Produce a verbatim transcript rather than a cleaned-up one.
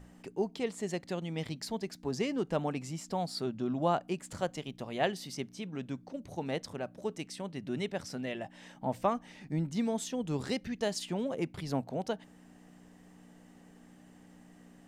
auxquels ces acteurs numériques sont exposés, notamment l'existence de lois extraterritoriales susceptibles de compromettre la protection des données personnelles. Enfin, une dimension de réputation est prise en compte.